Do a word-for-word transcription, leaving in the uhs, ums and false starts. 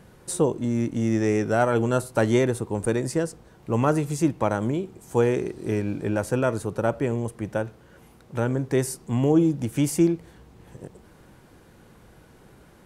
Y, y de dar algunos talleres o conferencias, lo más difícil para mí fue el, el hacer la risoterapia en un hospital. Realmente es muy difícil.